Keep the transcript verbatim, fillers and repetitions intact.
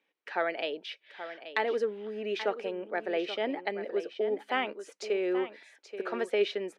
current age. Current age. And it was a really shocking was a really revelation, shocking and revelation, it was all thanks, was all to thanks to the conversations